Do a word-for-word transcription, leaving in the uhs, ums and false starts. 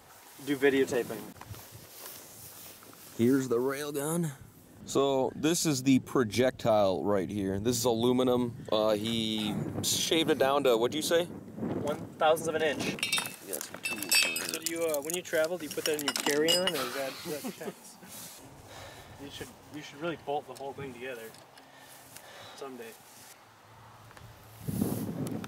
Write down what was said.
do videotaping. Here's the railgun. So this is the projectile right here. This is aluminum. Uh, he shaved it down to, what'd you say? One thousandth of an inch. Yeah, some tools for it. So do you, uh, when you travel, do you put that in your carry-on, or is that, is that checks? You should, you should really bolt the whole thing together someday.